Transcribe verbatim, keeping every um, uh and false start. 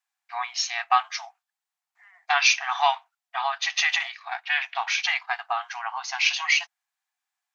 给我一些帮助。嗯，但是然后然后这这这一块，这是老师这一块的帮助，然后像师兄师